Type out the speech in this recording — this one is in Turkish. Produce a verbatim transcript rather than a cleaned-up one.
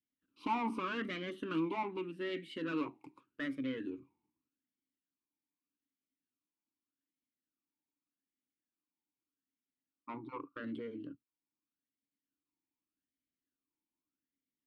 Sansa ben Osimhen geldi bize bir şeyler yaptık. Ben seni ediyorum. Bence, bence öyle.